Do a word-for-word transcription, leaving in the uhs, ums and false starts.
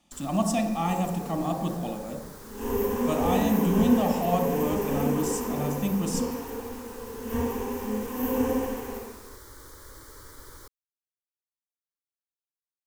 I'm not saying I have to come up with all of it, but I am doing the hard work, and I, was, and I think was